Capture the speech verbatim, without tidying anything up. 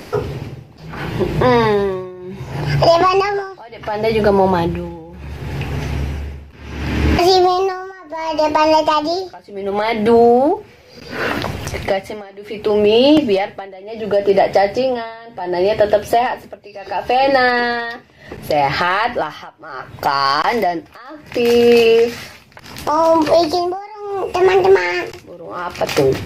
Hmm. Adik Panda mau. Oh, Adik Panda juga mau madu. Kasih minum apa Adik Panda tadi? Kasih minum madu. Kasih madu Fitumi biar pandanya juga tidak cacingan. Pandanya tetap sehat seperti Kakak Vena. Sehat, lahap makan, dan aktif. Mau bikin burung teman-teman. Burung apa tuh?